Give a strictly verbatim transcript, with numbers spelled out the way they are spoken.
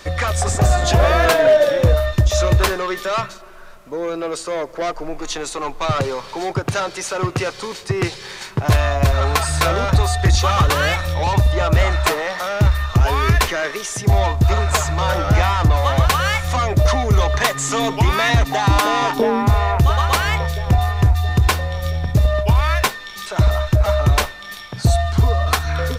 Cazzo sta succedendo? Ci sono delle novità? Boh, non lo so, qua comunque ce ne sono un paio. Comunque tanti saluti a tutti. eh, Un saluto speciale, ovviamente, al carissimo Vince Mangano. Fanculo, pezzo di merda.